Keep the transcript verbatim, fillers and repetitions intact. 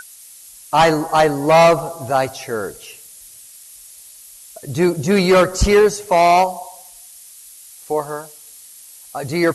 I, I love thy church. Do, do your tears fall for her? Uh, do your